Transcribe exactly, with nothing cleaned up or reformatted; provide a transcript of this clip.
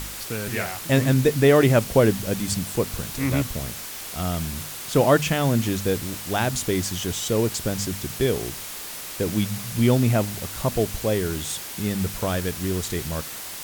The, yeah. And, and they already have quite a, a decent footprint at mm-hmm. that point. Um, so our challenge is that lab space is just so expensive to build that we we only have a couple players in the private real estate market